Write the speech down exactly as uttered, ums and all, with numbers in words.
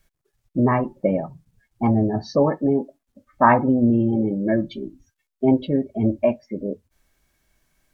Night fell, and an assortment of fighting men and merchants entered and exited